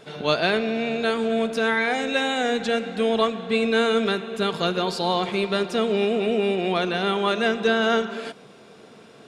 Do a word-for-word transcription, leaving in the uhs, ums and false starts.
وأنه تعالى جد ربنا ما اتخذ صاحبة ولا ولدا